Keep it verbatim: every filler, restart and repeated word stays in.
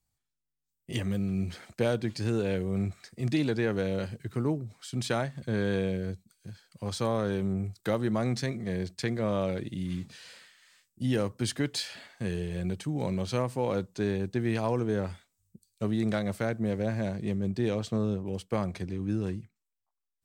Jamen, bæredygtighed er jo en, en del af det at være økolog, synes jeg. Øh, og så øh, gør vi mange ting. Jeg tænker i, i at beskytte øh, naturen og sørge for, at øh, det vi afleverer, når vi engang er færdige med at være her, jamen det er også noget, vores børn kan leve videre i.